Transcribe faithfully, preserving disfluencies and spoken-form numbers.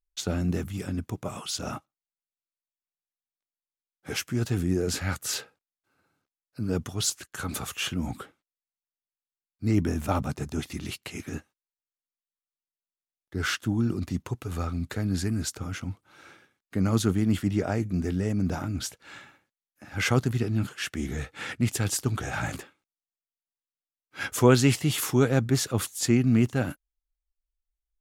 sein, der wie eine Puppe aussah. Er spürte, wie das Herz in der Brust krampfhaft schlug. Nebel waberte durch die Lichtkegel. Der Stuhl und die Puppe waren keine Sinnestäuschung, genauso wenig wie die eigene lähmende Angst. Er schaute wieder in den Rückspiegel, nichts als Dunkelheit. Vorsichtig fuhr er bis auf zehn Meter